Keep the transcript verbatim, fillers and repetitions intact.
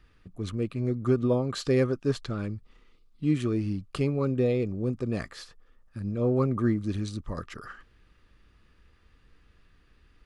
was making a good long stay of it this time. Usually he came one day and went the next, and no one grieved at his departure.